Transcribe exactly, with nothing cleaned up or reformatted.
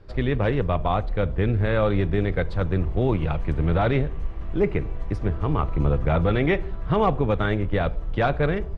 इसके लिए भाई अब आज का दिन है और ये दिन एक अच्छा दिन हो, ये आपकी जिम्मेदारी है, लेकिन इसमें हम आपके मददगार बनेंगे। हम आपको बताएंगे कि आप क्या करें